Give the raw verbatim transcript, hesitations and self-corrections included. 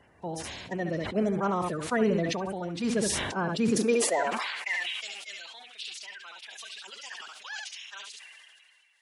And then the women run off, they're afraid, and they're joyful, and Jesus uh, Jesus meets them. And in, in the Holman Christian Standard Bible translation, I looked at it and I thought, what? And I just,